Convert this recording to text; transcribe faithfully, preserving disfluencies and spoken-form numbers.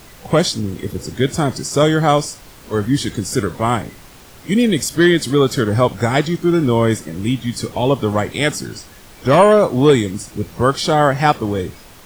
questioning if it's a good time to sell your house or if you should consider buying. You need an experienced realtor to help guide you through the noise and lead you to all of the right answers. Dara Williams with Berkshire Hathaway